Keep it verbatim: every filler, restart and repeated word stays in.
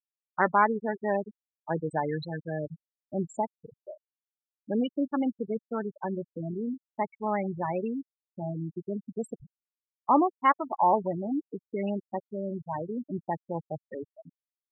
Our bodies are good, our desires are good, and sex is good. When we can come into this sort of understanding, sexual anxiety can begin to dissipate. Almost half of all women experience sexual anxiety and sexual frustration.